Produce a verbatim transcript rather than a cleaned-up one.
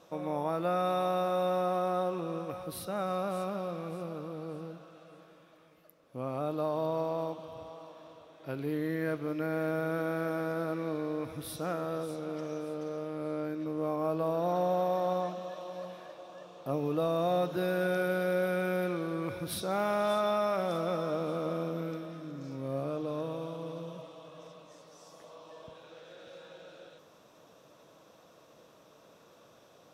وعلى الحسين وعلى علي بن الحسين وعلى أولاد الحسين وعلى